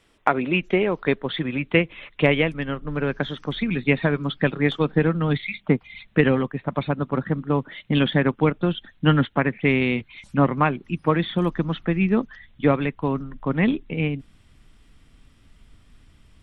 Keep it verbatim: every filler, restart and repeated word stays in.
habilite o que posibilite que haya el menor número de casos posibles. Ya sabemos que el riesgo cero no existe, pero lo que está pasando, por ejemplo, en los aeropuertos no nos parece normal. Y por eso lo que hemos pedido, yo hablé con, con él, eh,